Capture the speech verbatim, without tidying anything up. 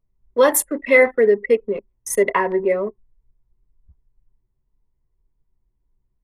"Let's prepare for the picnic," said Abigail.